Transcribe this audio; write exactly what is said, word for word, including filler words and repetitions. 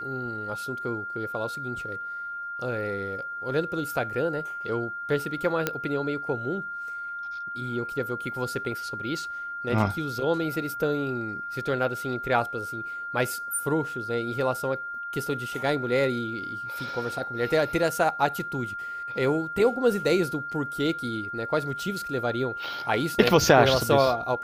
um assunto que eu, que eu ia falar é o seguinte, velho. É, olhando pelo Instagram, né, eu percebi que é uma opinião meio comum, e eu queria ver o que você pensa sobre isso, né, ah. de que os homens, eles estão se tornando, assim, entre aspas, assim, mais frouxos, né, em relação a questão de chegar em mulher e, enfim, conversar com mulher, ter, ter essa atitude. Eu tenho algumas ideias do porquê, que, né, quais motivos que levariam a isso, né, o que você acha sobre isso? Ao, ao